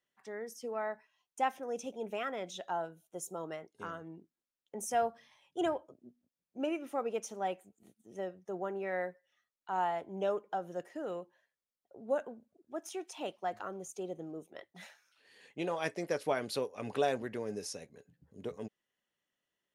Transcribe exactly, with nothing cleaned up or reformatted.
actors who are definitely taking advantage of this moment. Yeah. Um, and so, you know, maybe before we get to like the the one year uh, note of the coup, what what's your take like on the state of the movement? You know, I think that's why I'm so I'm glad we're doing this segment. I'm, do, I'm